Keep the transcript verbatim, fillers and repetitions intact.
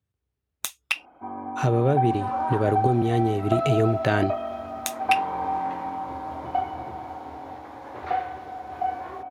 Aba babiri nibaruga omu myanya ebiri ey'omutaano.